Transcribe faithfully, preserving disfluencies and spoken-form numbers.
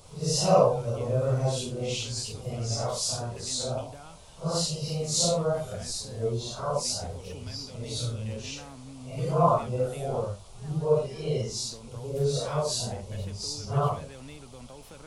It is held that whatever has relations to things outside itself must contain some reference to those outside things of a certain nature, and cannot, therefore, be what it is of those outside things, not